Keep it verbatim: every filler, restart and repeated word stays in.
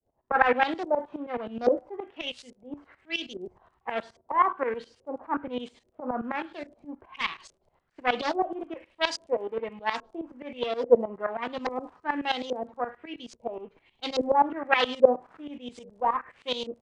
But I wanted to let you know in most of the cases, these freebies are offers from companies from a month or two past. So I don't want you to get frustrated and watch these videos and then go on to Moms Fund Money onto our freebies page and then wonder why you don't see these exact same